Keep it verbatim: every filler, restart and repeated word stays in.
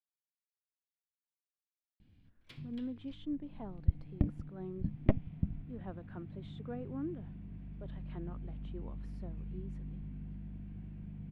When the magician beheld it, he exclaimed, "You have accomplished a great wonder, but I cannot let you off so easily."